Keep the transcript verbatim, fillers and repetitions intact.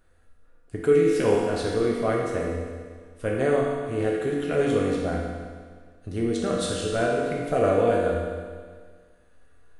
The goody thought that a very fine thing, for now he had good clothes on his back, and he was not such a bad-looking fellow either.